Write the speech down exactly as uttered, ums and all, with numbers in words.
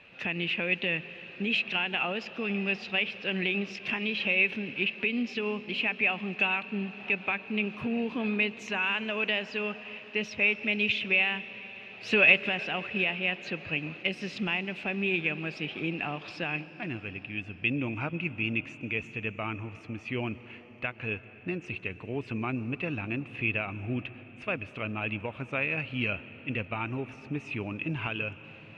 Kann ich heute nicht geradeaus gucken, ich muss rechts und links, kann ich helfen. Ich bin so, ich habe ja auch einen Garten, gebackenen Kuchen mit Sahne oder so. Das fällt mir nicht schwer, so etwas auch hierher zu bringen. Es ist meine Familie, muss ich Ihnen auch sagen. Eine religiöse Bindung haben die wenigsten Gäste der Bahnhofsmission. Dackel nennt sich der große Mann mit der langen Feder am Hut. Zwei bis dreimal die Woche sei er hier in der Bahnhofsmission in Halle.